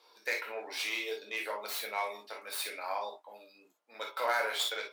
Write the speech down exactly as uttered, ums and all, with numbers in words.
de tecnologia de nível nacional e internacional, com uma clara estratégia